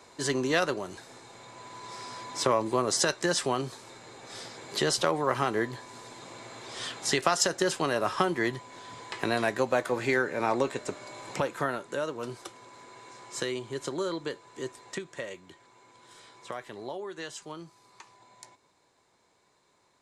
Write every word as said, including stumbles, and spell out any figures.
using the other one. So I'm going to set this one just over one hundred. See, if I set this one at one hundred and then I go back over here and I look at the plate current of the other one, see, it's a little bit, it's too pegged. So I can lower this one